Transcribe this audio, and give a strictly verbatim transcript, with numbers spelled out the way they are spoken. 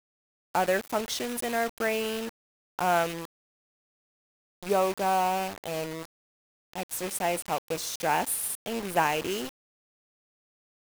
other functions in our brain, um, yoga and exercise help with stress, anxiety,